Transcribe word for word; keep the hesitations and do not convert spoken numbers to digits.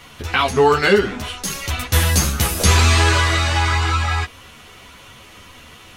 Outdoor news.